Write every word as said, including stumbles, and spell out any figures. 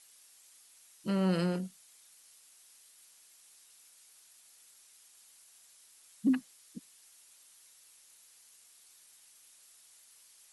음음.